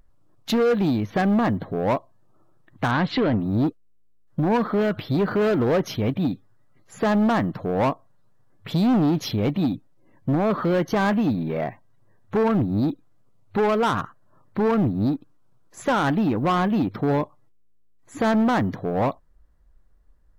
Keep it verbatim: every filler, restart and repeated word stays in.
遮利三曼陀、达舍尼、摩诃毗诃罗伽帝、三曼陀、毗尼伽帝、摩诃迦利也、波弥、波那、波弥、萨利哇利托、三曼陀。